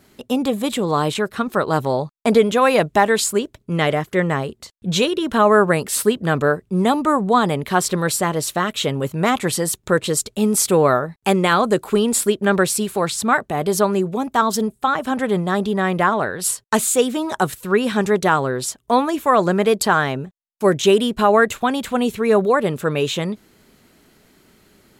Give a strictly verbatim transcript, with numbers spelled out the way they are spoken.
Individualize your comfort level and enjoy a better sleep night after night. J D Power ranks Sleep Number number one in customer satisfaction with mattresses purchased in-store. And now the Queen Sleep Number C four Smart Bed is only one thousand five hundred ninety-nine dollars, a saving of three hundred dollars, only for a limited time. For J D Power twenty twenty-three award information,